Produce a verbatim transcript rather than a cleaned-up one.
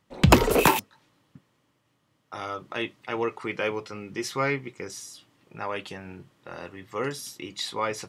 Uh, I, I work with I button this way because now I can uh, reverse each slice